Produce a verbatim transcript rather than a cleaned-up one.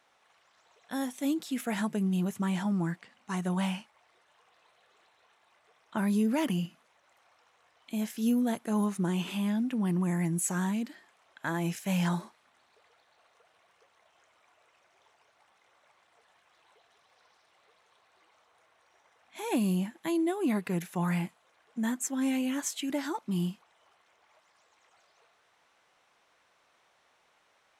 Uh, thank you for helping me with my homework, by the way. Are you ready? If you let go of my hand when we're inside, I fail. Hey, I know you're good for it. That's why I asked you to help me.